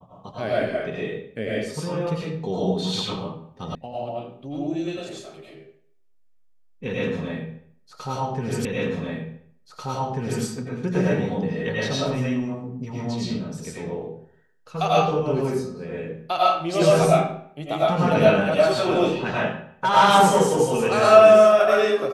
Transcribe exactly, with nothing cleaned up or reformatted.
当たってて、えー、それは結構面白かったな。ああ、どういうやつでしたっけ？えっとね、変わってるんです。えっとね、変わってるんです。舞台の方で役者も全員日本人なんですけど、監督はドイツで、あ、見ました。見た。はい。ああ、そうそうそう。ああ、あれ